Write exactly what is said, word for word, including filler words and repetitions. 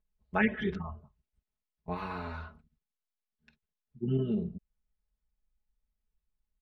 마이클이다. 와, 너무,